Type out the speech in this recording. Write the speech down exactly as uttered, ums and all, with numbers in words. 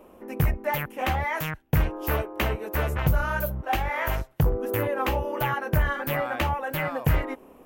to get that cash. Detroit players just love to blast. We spend a whole lot of time in the ball and in the city.